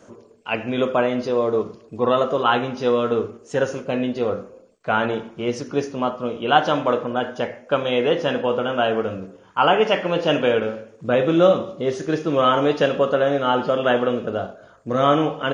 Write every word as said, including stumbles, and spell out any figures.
అగ్నిలో పడేయించేవాడు, గుర్రాలతో లాగించేవాడు, శిరస్సులు ఖండించేవాడు. కానీ యేసుక్రీస్తు మాత్రం ఇలా చంపడకుండా చెక్క మీదే చనిపోతాడని రాయబడి ఉంది. అలాగే చెక్క మీద చనిపోయాడు. బైబిల్లో యేసుక్రీస్తు మ్రాను మీద చనిపోతాడని నాలుగు చోట్ల రాయబడి ఉంది కదా. మ్రాను